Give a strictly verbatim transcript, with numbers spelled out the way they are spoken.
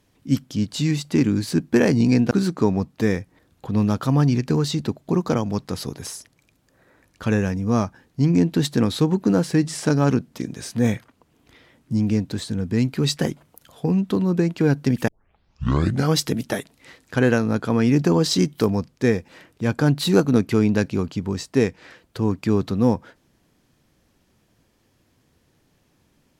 一喜一憂している薄っぺらい人間だくづく思ってこの仲間に入れてほしいと心から思ったそうです。彼らには人間としての素朴な誠実さがあるっていうんですね。人間としての勉強したい、本当の勉強をやってみたい、やり直してみたい、彼らの仲間に入れてほしいと思って夜間中学の教員だけを希望して東京都の